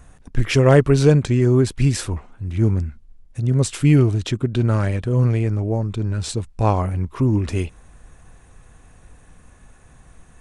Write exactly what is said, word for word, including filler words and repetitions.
The picture I present to you is peaceful and human, and you must feel that you could deny it only in the wantonness of power and cruelty.